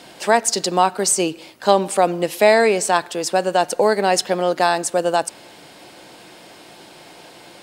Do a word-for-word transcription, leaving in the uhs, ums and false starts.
Threats to democracy come from nefarious actors, whether that's organised criminal gangs, whether that's